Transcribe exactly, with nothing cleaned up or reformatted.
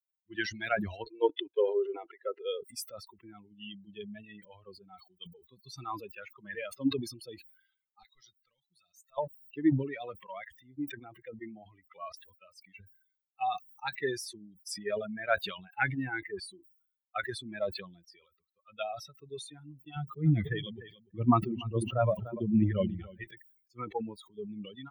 budeš merať hodnotu toho, že napríklad istá skupina ľudí bude menej ohrozená chudobou. Toto sa naozaj ťažko meria a v tomto by som sa ich akože trochu zastal. Keby boli ale proaktívni, tak napríklad by mohli klásť otázky, že a aké sú ciele merateľné, ak nejaké sú, aké sú merateľné ciele tohto. A dá sa to dosiahnuť nejako inak, hej, lebo Igor Matovič rozpráva o chudobných rodinách, hej, tak chceme pomôcť chudobným rodinám.